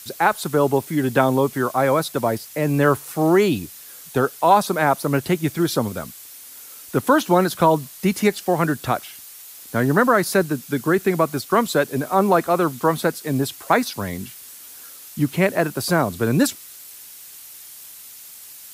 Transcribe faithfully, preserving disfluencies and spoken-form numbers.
There's apps available for you to download for your iOS device, and they're free. They're awesome apps. I'm going to take you through some of them. The first one is called D T X four hundred Touch. Now, you remember I said that the great thing about this drum set, and unlike other drum sets in this price range, you can't edit the sounds. But in this